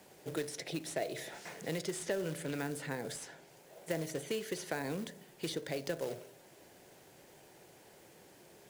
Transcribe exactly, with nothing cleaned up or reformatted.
goods to keep safe, and it is stolen from the man's house. Then if the thief is found, he shall pay double.